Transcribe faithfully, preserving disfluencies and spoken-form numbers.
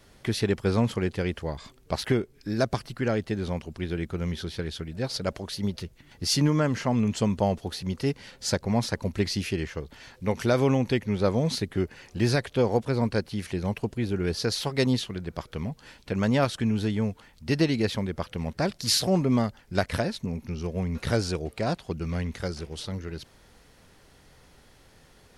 que si elle est présente sur les territoires. Parce que la particularité des entreprises de l'économie sociale et solidaire, c'est la proximité. Et si nous-mêmes, Chambre, nous ne sommes pas en proximité, ça commence à complexifier les choses. Donc la volonté que nous avons, c'est que les acteurs représentatifs, les entreprises de l'E S S s'organisent sur les départements, de telle manière à ce que nous ayons des délégations départementales qui seront demain la C R E S, donc nous aurons une C R E S zéro quatre, demain une C R E S zéro cinq, je l'espère.